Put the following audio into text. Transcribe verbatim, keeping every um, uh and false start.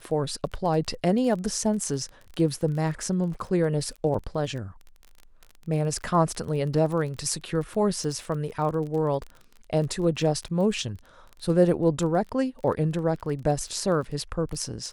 force applied to any of the senses gives the maximum clearness or pleasure. Man is constantly endeavoring to secure forces from the outer world and to adjust motion so that it will directly or indirectly best serve his purposes.